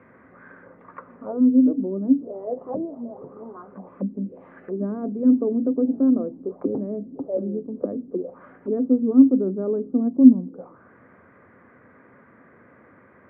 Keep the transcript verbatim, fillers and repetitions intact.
A muda boa, né? É, tá aí. Já adiantou muita coisa para nós, porque, né, a gente ia comprar isso tudo. E essas lâmpadas, elas são econômicas.